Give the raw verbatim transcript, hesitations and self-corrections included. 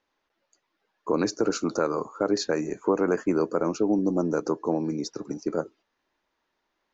Con este resultado, Harry Salle fue reelegido para un segundo mandato como ministro principal.